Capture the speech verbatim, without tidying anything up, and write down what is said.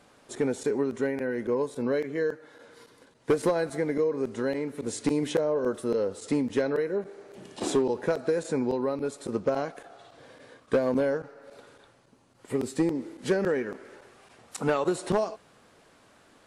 It's going to sit where the drain area goes, and right here, this line is going to go to the drain for the steam shower or to the steam generator. So we'll cut this and we'll run this to the back down there for the steam generator. Now this top